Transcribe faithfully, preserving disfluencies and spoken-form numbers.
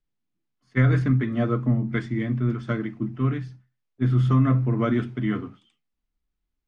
Se ha desempeñado como presidente de los agricultores de su zona por varios períodos.